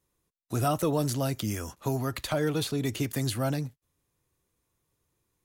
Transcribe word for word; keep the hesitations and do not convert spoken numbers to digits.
Without the ones like you, who work tirelessly to keep things running,